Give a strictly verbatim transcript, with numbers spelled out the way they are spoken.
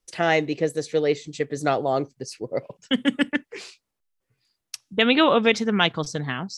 time because this relationship is not long for this world. Then we go over to the Mikaelson house.